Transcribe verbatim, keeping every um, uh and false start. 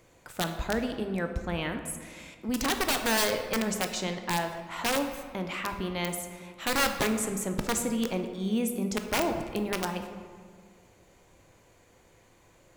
from Party in Your Plants. We talk about the intersection of health and happiness, how to bring some simplicity and ease into both in your life.